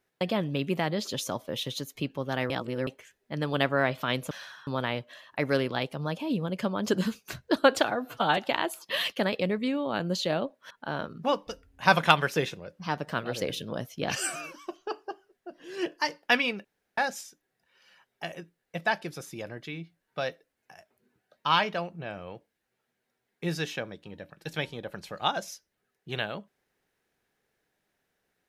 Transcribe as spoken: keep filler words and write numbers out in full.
again, maybe that is just selfish. It's just people that I really like. And then whenever I find someone I, I really like, I'm like, hey, you want to come onto the onto our podcast? Can I interview on the show? Um, well, have a conversation with. Have a conversation with, yes. I, I mean, yes, if that gives us the energy, but I don't know, is this show making a difference? It's making a difference for us, you know?